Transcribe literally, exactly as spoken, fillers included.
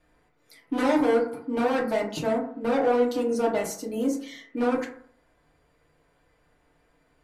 No hope, no adventure, no old kings or destinies, no